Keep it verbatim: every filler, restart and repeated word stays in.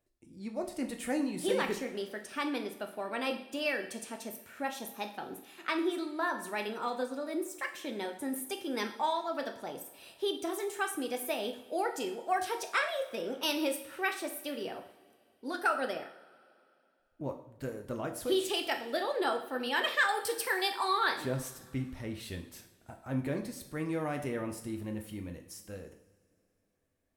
You wanted him to train you so He you lectured could... me for ten minutes before when I dared to touch his precious headphones, and he loves writing all those little instruction notes and sticking them all over the place. He doesn't trust me to say or do or touch anything in his precious studio. Look over there. What, the, the light switch? He taped up a little note for me on how to turn it on. Just be patient. I'm going to spring your idea on Stephen in a few minutes. The